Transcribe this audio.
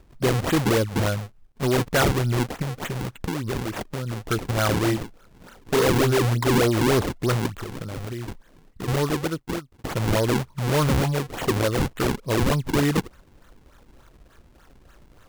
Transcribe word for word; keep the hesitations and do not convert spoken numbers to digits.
than should they have done, and without the new tensions too, their resplendent personalities, wherever they can grow more splendid personalities, in order to assert personality more normal, together, a long period of